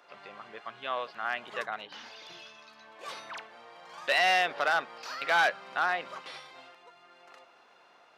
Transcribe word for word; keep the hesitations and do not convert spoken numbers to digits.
Und den machen wir von hier aus. Nein, geht ja gar nicht. Bäm, verdammt. Egal. Nein.